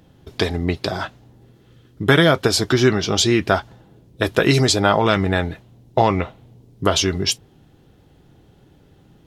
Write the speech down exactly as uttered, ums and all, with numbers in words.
tehnyt mitään. Periaatteessa kysymys on siitä, että ihmisenä oleminen on väsymys.